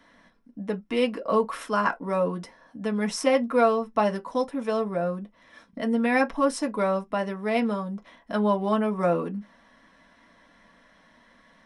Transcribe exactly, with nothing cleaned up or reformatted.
the Big Oak Flat Road, the Merced Grove by the Coulterville Road, and the Mariposa Grove by the Raymond and Wawona Road.